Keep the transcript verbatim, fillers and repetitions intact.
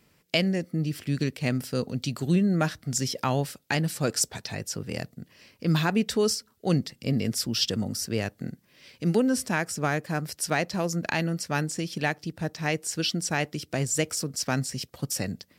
endeten die Flügelkämpfe und die Grünen machten sich auf, eine Volkspartei zu werden. Im Habitus und in den Zustimmungswerten. Im Bundestagswahlkampf zweitausendeinundzwanzig lag die Partei zwischenzeitlich bei sechsundzwanzig Prozent.